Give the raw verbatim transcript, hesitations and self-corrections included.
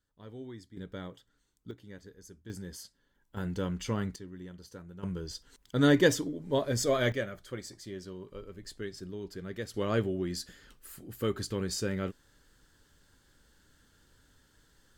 I've always been about looking at it as a business and um, trying to really understand the numbers. And then I guess, so I, again, I have twenty-six years of experience in loyalty, and I guess where I've always f- focused on is saying, I'd